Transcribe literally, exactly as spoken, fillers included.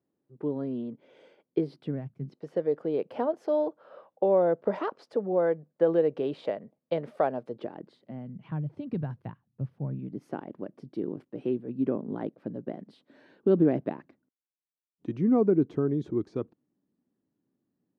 bullying is directed specifically at counsel or perhaps toward the litigation in front of the judge, and how to think about that before you decide what to do with behavior you don't like from the bench. We'll be right back. Did you know that attorneys who accept